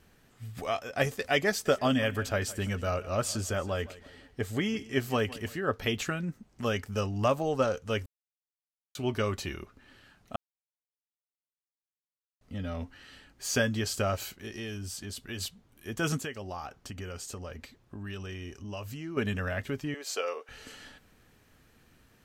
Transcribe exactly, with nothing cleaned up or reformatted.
Well, I th- I guess the unadvertised thing about us is that like if we if like if you're a patron, like the level that like will go to, um, you know, send you stuff is is is it doesn't take a lot to get us to like really love you and interact with you. So